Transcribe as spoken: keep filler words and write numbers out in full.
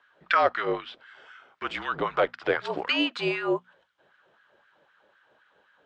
tacos, but you weren't going back to the dance floor. We'll feed you.